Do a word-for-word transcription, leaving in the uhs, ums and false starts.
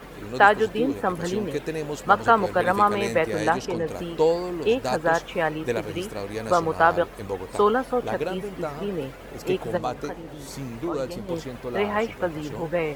ताजुद्दीन संभली ने मक्का मुकर्रमा में बैतुल्लाह के नज़दीक एक हज़ार छियालीस डिग्री व मुताबिक सोलह सौ छत्तीस ईस्वी में एक ज़मीन खरीदी और रिहाइश पजीर हो गए।